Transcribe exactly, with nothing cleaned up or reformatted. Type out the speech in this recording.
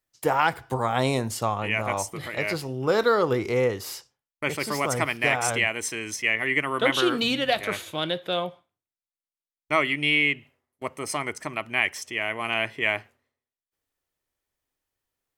Doc Bryan song, yeah, though. That's the, yeah. It just literally is. Especially for what's like, coming next. God. Yeah, this is, yeah. Are you going to remember? Don't you need it after yeah. Fun It, though? No, you need what the song that's coming up next. Yeah, I want to, yeah.